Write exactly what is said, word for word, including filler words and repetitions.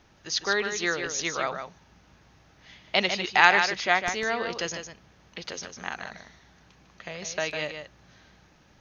The square root of zero is zero. And if, and you, if you add or subtract zero, it doesn't, it doesn't, it doesn't matter. Okay, okay, so, so I get